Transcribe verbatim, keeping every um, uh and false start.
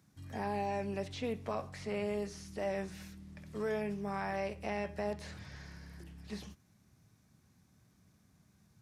Um, they've chewed boxes, they've ruined my airbed. Just